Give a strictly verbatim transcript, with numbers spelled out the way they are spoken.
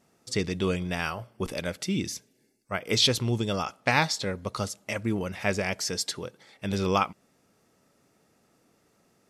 they're doing now with N F Ts, right? It's just moving a lot faster because everyone has access to it. And there's a lot